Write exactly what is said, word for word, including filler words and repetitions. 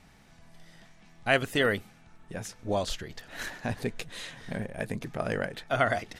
I have a theory. Yes. Wall Street. I think I think you're probably right. All right.